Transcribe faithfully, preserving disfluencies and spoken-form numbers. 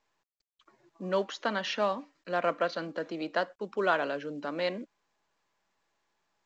No obstant això, la representativitat popular a l'Ajuntament